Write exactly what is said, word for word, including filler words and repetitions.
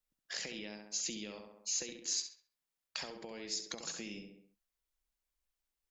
cheia, theo, seits, cowbois, gorchu.